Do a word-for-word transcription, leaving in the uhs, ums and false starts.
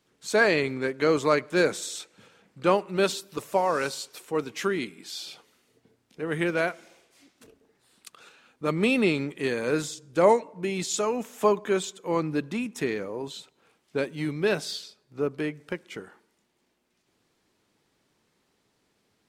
saying that goes like this: don't miss the forest for the trees. You ever hear that? The meaning is, don't be so focused on the details that you miss the big picture.